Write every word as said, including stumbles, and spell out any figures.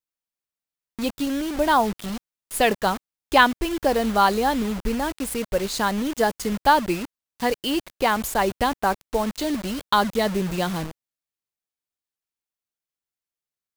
ਯਕੀਨੀ ਬਣਾਓ ਕਿ ਸੜਕਾਂ ਕੈਂਪਿੰਗ ਕਰਨ ਵਾਲਿਆਂ ਨੂੰ ਬਿਨਾਂ ਕਿਸੇ ਪਰੇਸ਼ਾਨੀ ਜਾਂ ਚਿੰਤਾ ਦੇ ਹਰੇਕ ਕੈਂਪਸਾਈਟਾਂ ਤੱਕ ਪਹੁੰਚਣ ਦੀ ਆਗਿਆ ਦਿੰਦੀਆਂ ਹਨ।